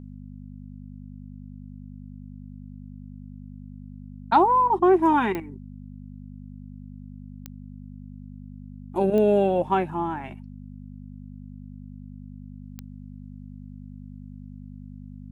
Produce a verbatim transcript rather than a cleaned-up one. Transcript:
ああ、はいはい。おー、はいはい。